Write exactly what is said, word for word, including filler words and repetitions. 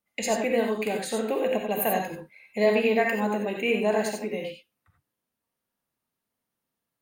Esapide egokiak sortu eta plazaratu. Erabilerak ematen baitie indarra esapideei.